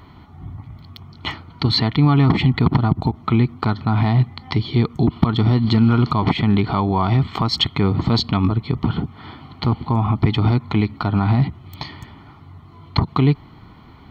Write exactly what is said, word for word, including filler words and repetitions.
तो सेटिंग वाले ऑप्शन के ऊपर आपको क्लिक करना है। देखिए ऊपर जो है जनरल का ऑप्शन लिखा हुआ है फर्स्ट के फर्स्ट नंबर के ऊपर, तो आपको वहाँ पे जो है क्लिक करना है। तो क्लिक